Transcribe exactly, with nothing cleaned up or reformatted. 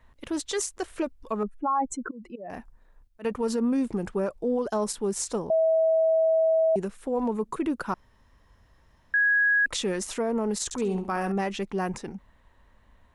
It was just the flip of a fly-tickled ear, but it was a movement where all else was still. The form of a kuduka. Pictures thrown on a screen by a magic lantern.